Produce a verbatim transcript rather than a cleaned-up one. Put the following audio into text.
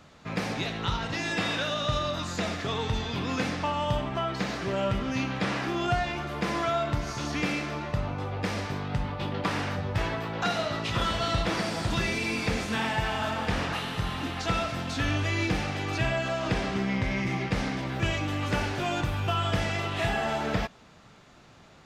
Yeah, I did it all so coldly, almost grandly, late Rosie. Oh, come on, please now, talk to me, tell me things I could find out.